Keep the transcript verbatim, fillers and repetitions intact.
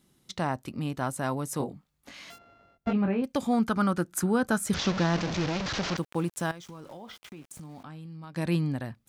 Bestätigt mir das auch so. Im Reto kommt aber noch dazu, dass sich schon gerne der Direktor von der Polizeischule Ostschweiz noch an ihn mag erinnern.